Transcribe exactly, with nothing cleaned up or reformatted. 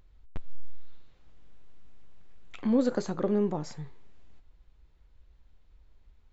музыка с огромным басом